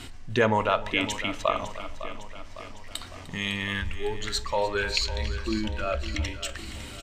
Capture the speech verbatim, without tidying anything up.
demo.php file. And we'll just call this include.php.